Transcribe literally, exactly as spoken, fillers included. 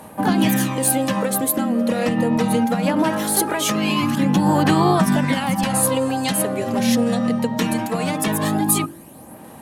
конец. Если не проснусь на утро, это будет твоя мать. Все прощу и их не буду оскорблять. Если меня собьет машина, это будет твой отец. Но тебе